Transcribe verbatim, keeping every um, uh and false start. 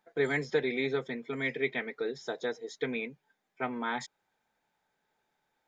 Prevents the release of inflammatory chemicals such as histamine from mast cells.